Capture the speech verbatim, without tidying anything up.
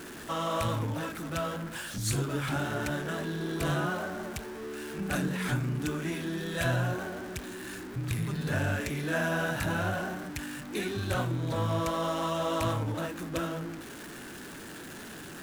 Allahu Akbar, Subhanallah, Alhamdulillah, La ilaha illallah.